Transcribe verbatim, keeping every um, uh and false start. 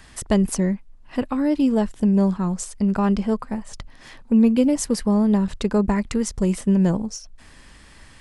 Spencer had already left the mill house and gone to Hillcrest when McGinnis was well enough to go back to his place in the mills.